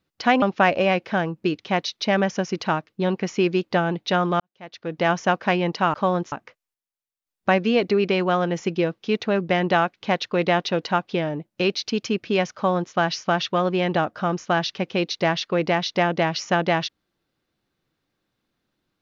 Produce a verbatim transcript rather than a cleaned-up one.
Tai Nong Phi Ai Kung beat catch Cham Sosi Talk Yun Kasi Vik Don John La catch Good Dao Sao Kayan Ta Colon Sok. By Viet Dui De Welanasigyo Q Tuo Ban Doc catch Gui Dao Cho Talk Yun https colon slash slash wellvn dot com slash kekh dash gui dash dao dash sao dash